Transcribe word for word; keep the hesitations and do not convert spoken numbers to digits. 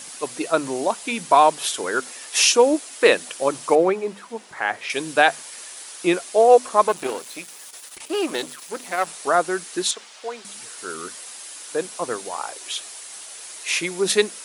of the unlucky Bob Sawyer so bent on going into a passion that, in all probability, payment would have rather disappointed her than otherwise. She was in